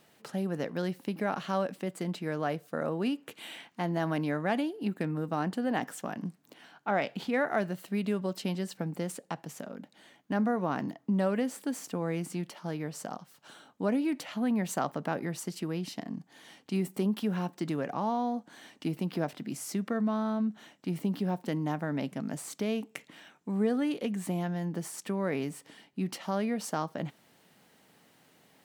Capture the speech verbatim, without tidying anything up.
Play with it. Really figure out how it fits into your life for a week. And then when you're ready, you can move on to the next one. All right, here are the three doable changes from this episode. Number one, notice the stories you tell yourself. What are you telling yourself about your situation? Do you think you have to do it all? Do you think you have to be super mom? Do you think you have to never make a mistake? Really examine the stories you tell yourself and